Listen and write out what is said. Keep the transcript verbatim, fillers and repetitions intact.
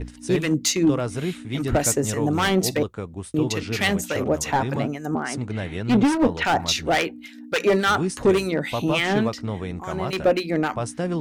even too impress us in the mind space. You need to translate what's happening in the mind. You do touch, right? But you're not putting your hand on anybody. You're not